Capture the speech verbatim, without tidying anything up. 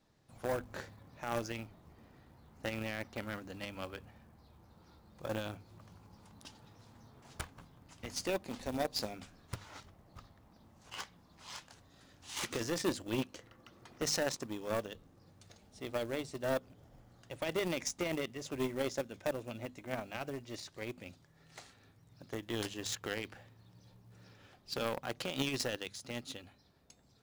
fork housing thing there. I can't remember the name of it, but uh, it still can come up some because this is weak. This has to be welded. See, if I raise it up, if I didn't extend it, this would be raised up, the pedals wouldn't hit the ground. Now they're just scraping. What they do is just scrape. So I can't use that extension.